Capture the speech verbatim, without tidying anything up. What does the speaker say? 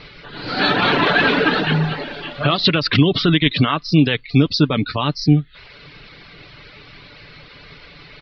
Hörst du das knurpselige Knarzen der Knirpsel beim Quarzen?